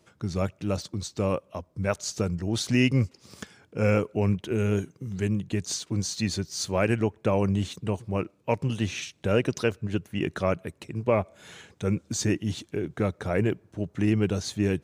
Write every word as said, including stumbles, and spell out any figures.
gesagt, lasst uns da ab März dann loslegen. Äh, und äh, wenn jetzt uns diese zweite Lockdown nicht nochmal ordentlich stärker treffen wird, wie gerade erkennbar, dann sehe ich äh, gar keine Probleme, dass wir